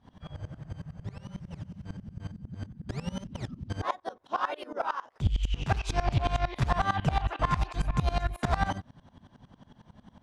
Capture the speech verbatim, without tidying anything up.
Let the party rock! Put your hands up, everybody just dance up!